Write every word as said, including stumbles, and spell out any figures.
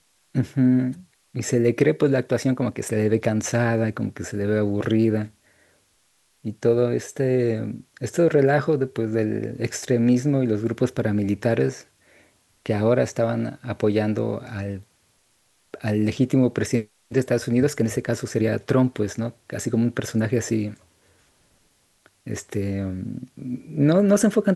Ujú. Y se le cree pues la actuación como que se le ve cansada, como que se le ve aburrida. Y todo este, este relajo de, pues, del extremismo y los grupos paramilitares que ahora estaban apoyando al, al legítimo presidente de Estados Unidos, que en ese caso sería Trump, pues, ¿no? Casi como un personaje así, este, mm, no, no se enfocan